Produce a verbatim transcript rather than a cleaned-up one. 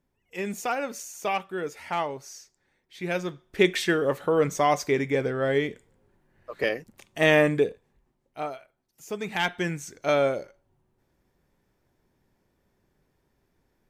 inside of Sakura's house, she has a picture of her and Sasuke together, right? Okay. And uh, something happens. Uh,